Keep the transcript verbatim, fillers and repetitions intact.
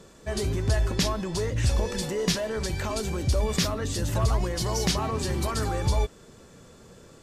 Get back up onto it. Hope you did better in college with those scholarships. Following role models and garnering more.